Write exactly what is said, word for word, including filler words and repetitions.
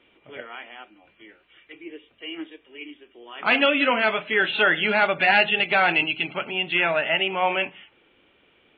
Clear, I have no fear. It'd be the same as if the ladies at the library... I know you don't have a fear, sir. You have a badge and a gun, and you can put me in jail at any moment.